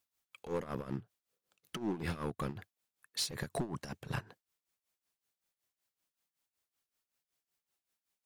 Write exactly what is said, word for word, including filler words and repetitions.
oravan, tuulihaukan sekä kuutäplän.